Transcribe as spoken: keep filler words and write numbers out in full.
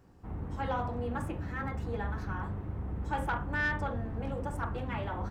พลอยรอตรงนี้มาสิบห้านาทีแล้วนะคะพลอยซับหน้าจนไม่รู้จะซับยังไงแล้ว